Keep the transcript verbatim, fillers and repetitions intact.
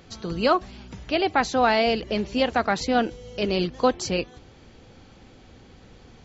estudió qué le pasó a él en cierta ocasión en el coche